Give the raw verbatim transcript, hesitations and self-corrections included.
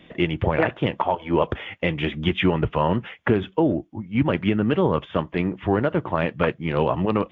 at any point. Yeah. I can't call you up and just get you on the phone because, oh, you might be in the middle of something for another client, but, you know, I'm going to